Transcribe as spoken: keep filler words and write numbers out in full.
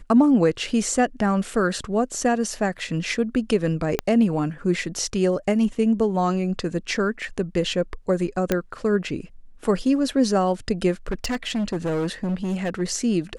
among which he set down first what satisfaction should be given by anyone who should steal anything belonging to the church, the bishop, or the other clergy, for he was resolved to give protection to those whom he had received